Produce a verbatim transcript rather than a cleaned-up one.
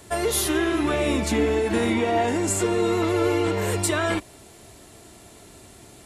是味觉的元素。